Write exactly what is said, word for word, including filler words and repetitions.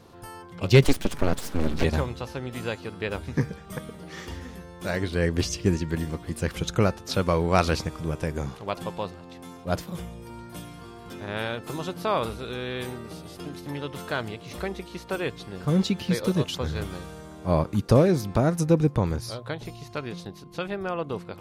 Dzieci z przedszkola czasami odbieram. Dzieciom czasami lizaki odbieram. Także jakbyście kiedyś byli w okolicach przedszkola, to trzeba uważać na kudłatego. Łatwo poznać. Łatwo? E, to może co z, z, z tymi lodówkami? Jakiś kącik historyczny. Kącik historyczny. Otworzymy. O, i to jest bardzo dobry pomysł. Kącik historyczny. Co, co wiemy o lodówkach?